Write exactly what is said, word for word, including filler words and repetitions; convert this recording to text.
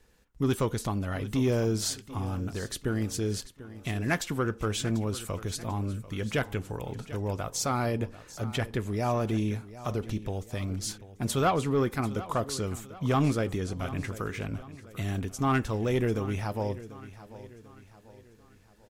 really focused on their ideas, on their experiences, and an extroverted person was focused on the objective world, the world outside, objective reality, other people, things. And so that was really kind of the crux of Jung's ideas about introversion. And it's not until later that we have all